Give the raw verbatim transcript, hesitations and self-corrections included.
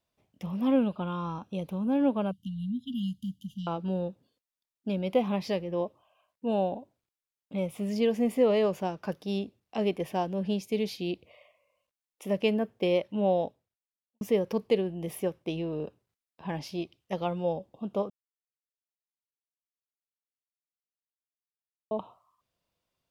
どうなるのかな。いや、どうなるのかなって今から言ったってさ、もう、ね、めたい話だけど、もう、ね、鈴代先生は絵をさ、描き上げてさ、納品してるし、津田けになって、もう、個性を取ってるんですよっていう話。だからもう、ほんと、